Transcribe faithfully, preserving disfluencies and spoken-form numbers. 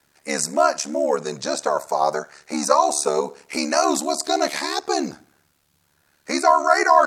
is much more than just our Father. He's also, He knows what's going to happen. He's our radar